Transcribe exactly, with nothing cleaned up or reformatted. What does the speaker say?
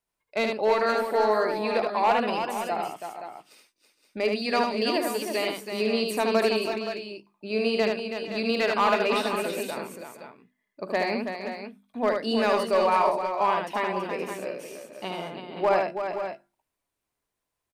in order for you to automate stuff. Maybe you don't need an assistant. You need somebody. You need an. You need an automation system. Okay. okay. Where emails go out on a timely basis, and what what